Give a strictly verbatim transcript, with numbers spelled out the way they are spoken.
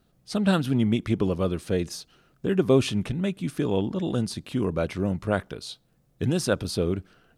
Sometimes when you meet people of other faiths, their devotion can make you feel a little insecure about your own practice. In this episode,